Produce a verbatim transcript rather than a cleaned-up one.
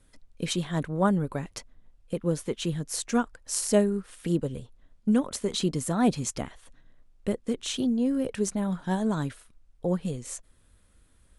If she had one regret, it was that she had struck so feebly. Not that she desired his death, but that she knew it was now her life or his.